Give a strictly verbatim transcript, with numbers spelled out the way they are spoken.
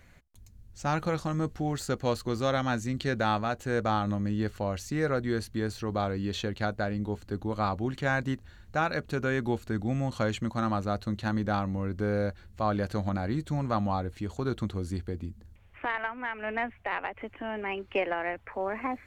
سرکار خانم پور، سپاسگزارم از اینکه دعوت برنامه فارسی رادیو اس بی اس رو برای شرکت در این گفتگو قبول کردید. در ابتدای گفتگومون خواهش میکنم ازتون کمی در مورد فعالیت هنریتون و معرفی خودتون توضیح بدید. سلام، ممنون از دعوتتون. من گلاره پور هستم.